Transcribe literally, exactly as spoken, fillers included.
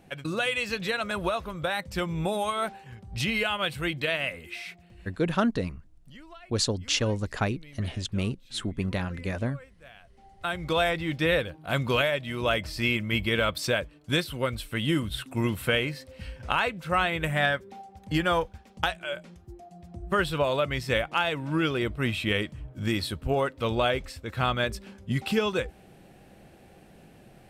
Ladies and gentlemen, welcome back to more Geometry Dash. Good hunting, whistled Chill the Kite and his mate swooping down together. I'm glad you did. I'm glad you like seeing me get upset. This one's for you, Screwface. I'm trying to have, you know, I, uh, first of all, let me say, I really appreciate the support, the likes, the comments. You killed it.